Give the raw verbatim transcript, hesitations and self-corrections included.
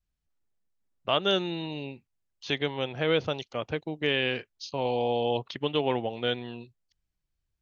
나는 지금은 해외 사니까 태국에서 기본적으로 먹는